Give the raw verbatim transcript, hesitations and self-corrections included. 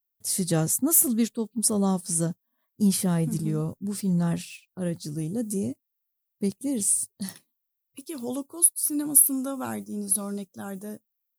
tartışacağız. Nasıl bir toplumsal hafıza inşa ediliyor hı hı. bu filmler aracılığıyla diye bekleriz. Peki Holocaust sinemasında verdiğiniz örneklerde